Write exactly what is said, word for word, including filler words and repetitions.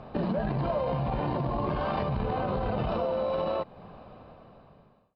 Let it go!